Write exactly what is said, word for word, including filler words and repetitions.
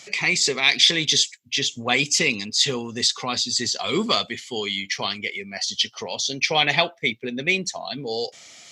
a case of actually just just waiting until this crisis is over before you try and get your message across and trying to help people in the meantime? Or